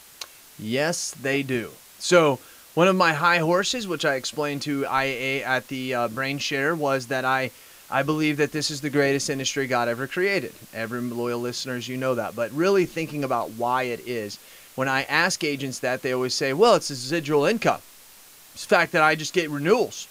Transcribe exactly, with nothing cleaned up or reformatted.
Yes, they do. So one of my high horses, which I explained to I A at the uh, Brain Share, was that I, I believe that this is the greatest industry God ever created. Every loyal listeners, you know that. But really thinking about why it is, when I ask agents that, they always say, well, it's residual income. It's the fact that I just get renewals.